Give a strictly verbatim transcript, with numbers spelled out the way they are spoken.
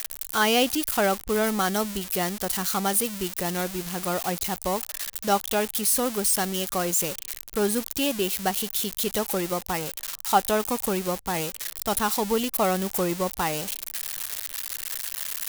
I I T খড়গপুৰৰ মানৱ বিজ্ঞান তথা সামাজিক বিজ্ঞানৰ বিভাগৰ অধ্যাপক ডক্টৰ কিশোৰ গোস্বামীয়ে কয় যে প্ৰযুক্তিয়ে দেশবাসীক শিক্ষিত কৰিব পাৰে, সতৰ্ক কৰিব পাৰে তথা সবলীকৰণো কৰিব পাৰে।